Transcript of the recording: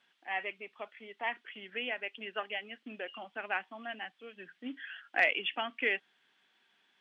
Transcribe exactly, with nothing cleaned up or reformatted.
avec des propriétaires privés, avec les organismes de conservation de la nature aussi. Euh, et je pense que